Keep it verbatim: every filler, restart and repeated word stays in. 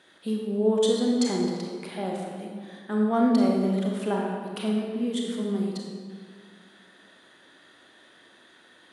He watered and tended it carefully, and one day the little flower became a beautiful maiden.